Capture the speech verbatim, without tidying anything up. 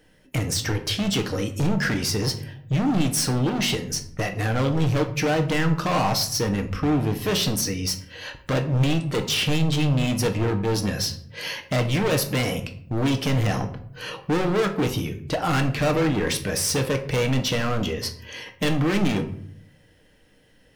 and strategically increases, you need solutions that not only help drive down costs and improve efficiencies, but meet the changing needs of your business. At U S Bank, we can help. We'll work with you to uncover your specific payment challenges and bring you